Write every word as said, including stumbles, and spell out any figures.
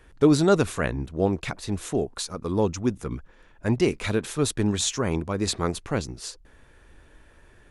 There was another friend, one Captain Fawkes, at the lodge with them, and Dick had at first been restrained by this man's presence.